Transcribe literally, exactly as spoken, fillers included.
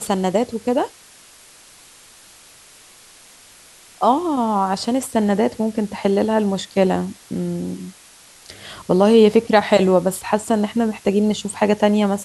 سندات وكده. اه، عشان السندات ممكن تحل لها المشكلة. مم. والله هي فكرة حلوة، بس حاسة ان احنا محتاجين نشوف حاجة تانية